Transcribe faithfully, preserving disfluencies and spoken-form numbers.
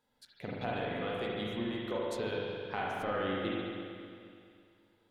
compelling. And I think you've really got to have very